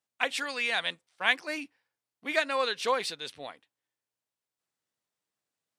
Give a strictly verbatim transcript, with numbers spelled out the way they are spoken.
I truly am. And frankly, we got no other choice at this point.